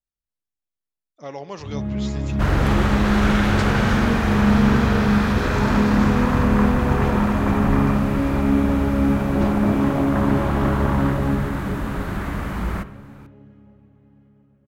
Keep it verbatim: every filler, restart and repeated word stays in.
Alors moi je regarde plus les films.